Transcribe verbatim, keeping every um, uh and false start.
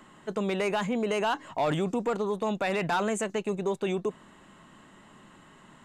तो मिलेगा ही मिलेगा। और यूट्यूब पर तो दोस्तों हम पहले डाल नहीं सकते, क्योंकि दोस्तों यूट्यूब